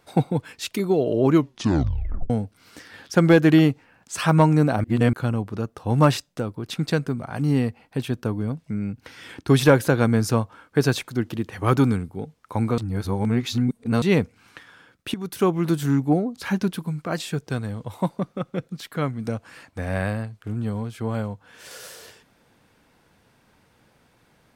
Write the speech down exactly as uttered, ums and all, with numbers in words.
시키고 어렵죠. 어. 선배들이 사먹는 아메리카노보다 더 맛있다고 칭찬도 많이 해주셨다고요. 음, 도시락 싸가면서 회사 식구들끼리 대화도 늘고 건강한 녀석을 나지 피부 트러블도 줄고 살도 조금 빠지셨다네요. 축하합니다. 네, 그럼요. 좋아요.